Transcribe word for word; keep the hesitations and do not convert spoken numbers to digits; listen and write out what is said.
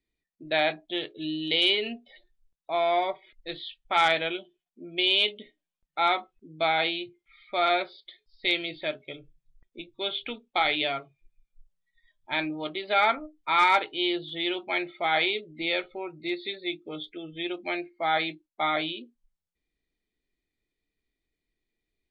that length of spiral made up by first semicircle equals to pi r. And what is r? R is zero point five, therefore this is equals to zero point five pi